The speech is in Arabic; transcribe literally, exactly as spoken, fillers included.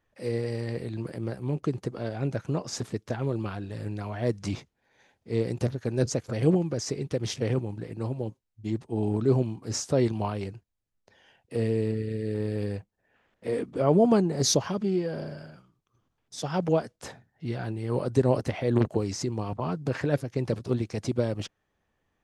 آه، الم- ممكن تبقى عندك نقص في التعامل مع النوعات دي. آه، انت فاكر نفسك فاهمهم، بس انت مش فاهمهم، لان هم بيبقوا لهم ستايل معين. آه، آه، عموما صحابي، آه، صحاب وقت، يعني وقضينا وقت حلو كويسين مع بعض، بخلافك انت بتقولي كتيبة مش